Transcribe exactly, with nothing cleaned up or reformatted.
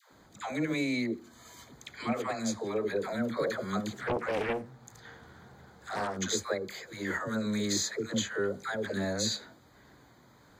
I'm going to be modifying this a little bit. I'm going to put like a monkey print right here. Um, just like the Herman Lee signature Ibanez.